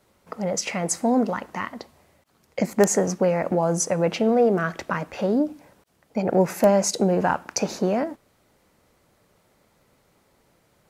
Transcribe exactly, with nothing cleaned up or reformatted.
when it's transformed like that. If this is where it was originally, marked by P, then it will first move up to here,